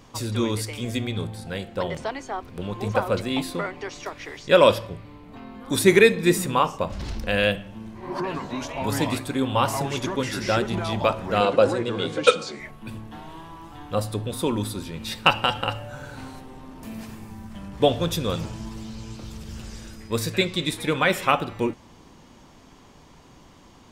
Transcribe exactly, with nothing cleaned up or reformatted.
antes dos quinze minutos, né? Então, vamos tentar fazer isso. E é lógico, o segredo desse mapa é você destruir o máximo de quantidade de ba da base inimiga. Nossa, tô com soluços, gente. Bom, continuando. Você tem que destruir o mais rápido por...